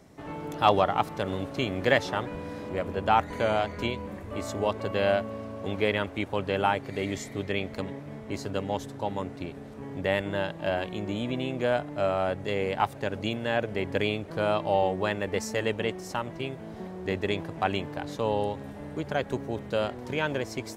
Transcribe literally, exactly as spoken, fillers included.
Our afternoon tea in Gresham, we have the dark uh, tea. It's what the Hungarian people they like, they used to drink. Um, it's the most common tea. Then uh, in the evening, uh, they, after dinner, they drink, uh, or when they celebrate something, they drink palinka. So we try to put uh, three hundred sixty